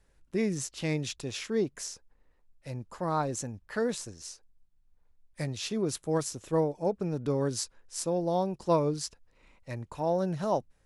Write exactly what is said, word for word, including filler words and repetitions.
These changed to shrieks and cries and curses, and she was forced to throw open the doors so long closed and call in help